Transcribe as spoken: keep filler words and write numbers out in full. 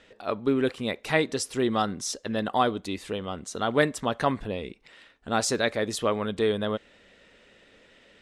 Uh, we were looking at Kate does three months and then I would do three months. And I went to my company and I said, okay, this is what I want to do. And they went,